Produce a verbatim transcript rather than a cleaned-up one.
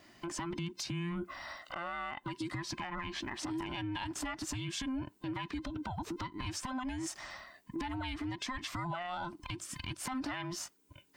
like somebody to, uh, like Eucharistic adoration or something. And it's not to say you shouldn't invite people to both, but if someone has been away from the church for a while, it's it's sometimes